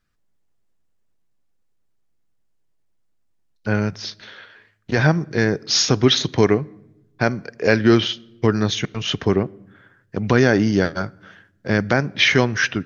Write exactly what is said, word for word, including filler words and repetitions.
Evet. Ya hem e, sabır sporu hem el göz koordinasyon sporu. Ya bayağı iyi ya. E, ben şey olmuştu.